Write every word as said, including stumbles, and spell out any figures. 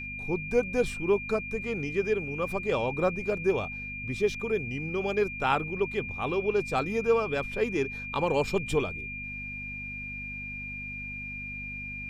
খদ্দেরদের সুরক্ষার থেকে নিজেদের মুনাফাকে অগ্রাধিকার দেওয়া, বিশেষ করে নিম্নমানের তারগুলোকে ভালো বলে চালিয়ে দেওয়া ব্যবসায়ীদের আমার অসহ্য লাগে।